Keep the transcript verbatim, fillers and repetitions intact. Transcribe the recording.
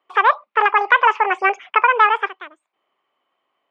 saber per la qualitat de les formacions que poden veure's afectades.